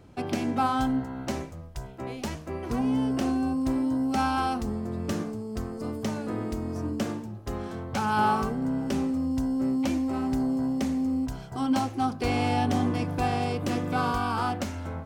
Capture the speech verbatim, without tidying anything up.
Geen baan. Oeh, ah, ah, und ook nog den en ik weet het wat.